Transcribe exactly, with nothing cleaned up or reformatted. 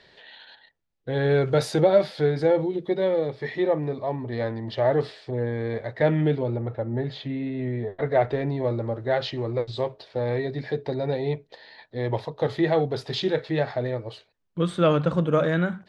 آه، بس بقى في زي ما بيقولوا كده في حيرة من الأمر، يعني مش عارف آه، أكمل ولا ما أكملش، أرجع تاني ولا ما أرجعش ولا بالظبط. فهي دي الحتة اللي أنا إيه آه، بفكر فيها وبستشيرك فيها حاليا أصلا. بص، لو هتاخد رأيي أنا